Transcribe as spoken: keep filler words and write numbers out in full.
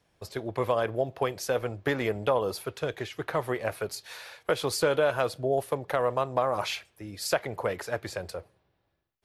It will provide one point seven billion dollars for Turkish recovery efforts. Faisal Serdar has more from Kahramanmaraş, the second quake's epicenter.